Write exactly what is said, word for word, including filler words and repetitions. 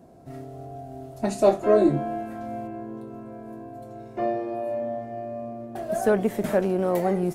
I start crying. It's so difficult, you know, when you